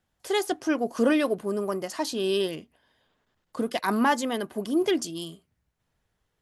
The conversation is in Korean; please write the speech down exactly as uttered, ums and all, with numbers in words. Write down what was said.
스트레스 풀고 그러려고 보는 건데 사실 그렇게 안 맞으면 보기 힘들지.